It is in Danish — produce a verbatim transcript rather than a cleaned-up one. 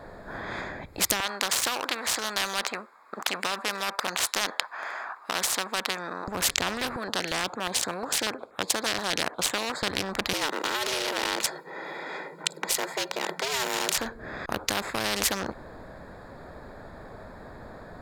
I starten der sov de ved siden af mig, de, de var ved mig konstant. Og så var det vores gamle hund, der lærte mig at sove selv. Og så da jeg havde lært at sove selv inde på det her meget lille værelse, så fik jeg det her værelse. Og der får jeg ligesom